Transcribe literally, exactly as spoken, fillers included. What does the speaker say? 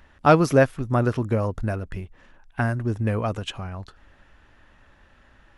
I was left with my little girl Penelope, and with no other child.